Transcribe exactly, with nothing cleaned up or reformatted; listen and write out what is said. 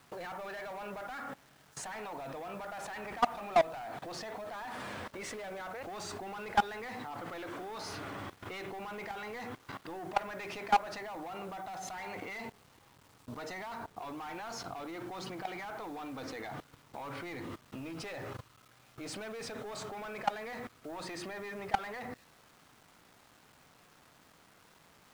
तो यहाँ पे हो जाएगा वन बटा साइन होगा, तो वन बटा साइन का क्या फॉर्मूला होता है, कोसेक होता है, इसलिए हम यहाँ पे कोस कॉमन निकाल लेंगे। यहाँ पे पहले कोस ए कॉमन निकालेंगे, तो ऊपर में देखिए क्या बचेगा, वन बटा साइन ए बचेगा और माइनस, और ये कोस निकल गया तो वन बचेगा। और फिर नीचे इसमें भी इसे कोस कॉमन निकालेंगे, कोस इसमें भी निकालेंगे,